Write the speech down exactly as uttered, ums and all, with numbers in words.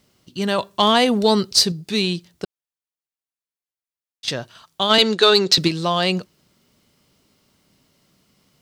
You know, I want to be the teacher. I'm going to be lying